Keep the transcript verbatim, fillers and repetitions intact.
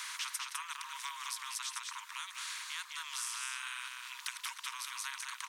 że centrale próbowały rozwiązać ten problem. Jednym z tych dróg do rozwiązania tego problemu